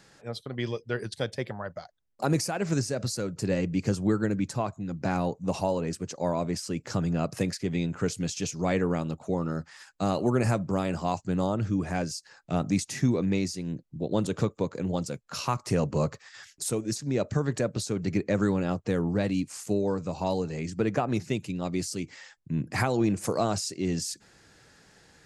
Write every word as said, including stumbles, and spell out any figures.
And it's going to be, it's going to take him right back. I'm excited for this episode today because we're going to be talking about the holidays, which are obviously coming up, Thanksgiving and Christmas just right around the corner. Uh, we're going to have Brian Hoffman on, who has uh, these two amazing, well, one's a cookbook and one's a cocktail book. So this is going to be a perfect episode to get everyone out there ready for the holidays. But it got me thinking, obviously, Halloween for us is